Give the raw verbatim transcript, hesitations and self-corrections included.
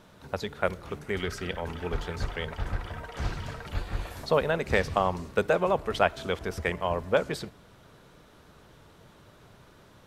as you can clearly see on Bulletin's screen. So in any case, um, the developers actually of this game are very